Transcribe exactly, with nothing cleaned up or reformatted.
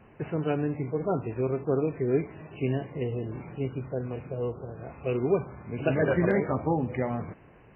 son realmente importantes. Yo recuerdo que hoy China es el principal mercado para, para Uruguay. China y Japón, que avanza.